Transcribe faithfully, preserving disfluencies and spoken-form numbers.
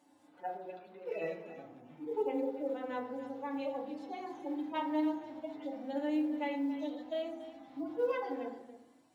Zainteresowana w programie robicie, są czarne, no i wydaje mi się, że to jest motywowane.